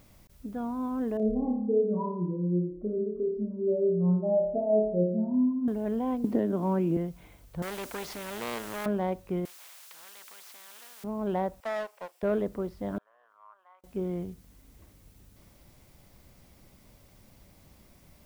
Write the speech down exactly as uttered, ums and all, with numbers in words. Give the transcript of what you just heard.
Dans le lac de Grandlieu, tous les poissons levant la tête. Dans le lac de Grandlieu, tous les poissons levant la queue. Tous les poissons levant la tête. Tous les poissons levant la queue.